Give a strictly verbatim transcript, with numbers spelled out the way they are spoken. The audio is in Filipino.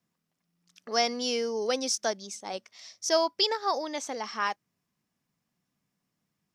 when you when you study psych. So pinakauna sa lahat,